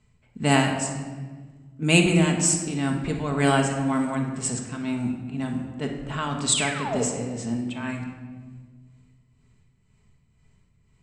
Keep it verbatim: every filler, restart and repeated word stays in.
that maybe that's, you know, people are realizing more and more that this is coming, you know, that how destructive this is, and trying